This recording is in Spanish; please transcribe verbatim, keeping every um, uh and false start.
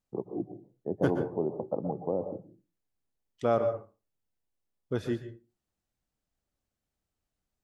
pero pues, es algo que puede pasar muy fácil. Claro, pues sí.